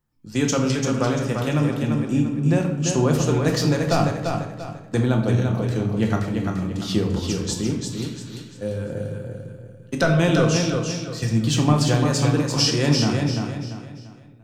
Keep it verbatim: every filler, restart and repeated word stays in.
Δύο Champions League με την Βαλένθια και ένα με την Ίντερ στο UEFA στο εξήντα επτά. Δεν μιλάμε για κάποιον τυχαίο ποδοσφαιριστή. Ήταν μέλος της εθνικής ομάδας Γαλλίας under είκοσι ένα